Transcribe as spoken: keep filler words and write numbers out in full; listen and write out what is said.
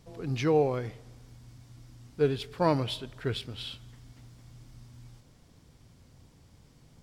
and joy that is promised at Christmas.